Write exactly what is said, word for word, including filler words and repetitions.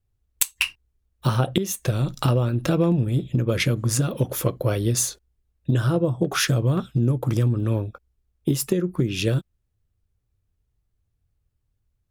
Aha Easter abantu abamwe nibashaguza okufa kwa Yesu. Nihabaho okushaba n'okurya munonga. Easter erikwija